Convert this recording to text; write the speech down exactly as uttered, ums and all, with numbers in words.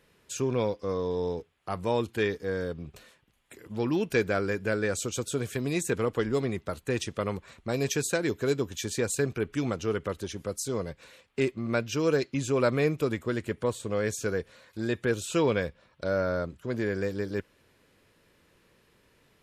sono uh, a volte uh, volute dalle, dalle associazioni femministe, però poi gli uomini partecipano, ma è necessario, credo, che ci sia sempre più maggiore partecipazione e maggiore isolamento di quelle che possono essere le persone, uh, come dire, le, le, le